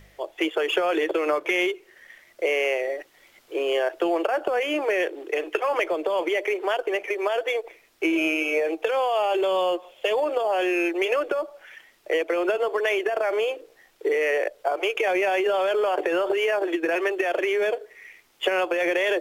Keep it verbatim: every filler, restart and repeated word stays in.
Sí, soy yo, le hizo un ok. Eh, y estuvo un rato ahí, me entró, me contó, vi a Chris Martin, es Chris Martin, y entró a los segundos, al minuto, eh, preguntando por una guitarra a mí, eh, a mí que había ido a verlo hace dos días, literalmente a River. Yo no lo podía creer,